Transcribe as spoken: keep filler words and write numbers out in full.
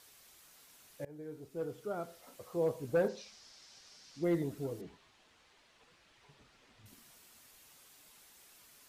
And there's a set of straps across the bench waiting for me.